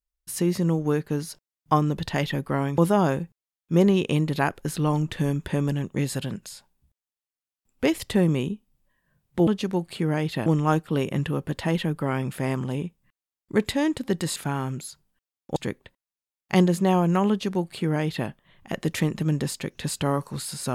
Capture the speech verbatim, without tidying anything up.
seasonal workers on the potato growing, although many ended up as long-term permanent residents. Beth Toomey, knowledgeable curator born locally into a potato-growing family, returned to the Dis Farms district and is now a knowledgeable curator at the Trentham District Historical Society.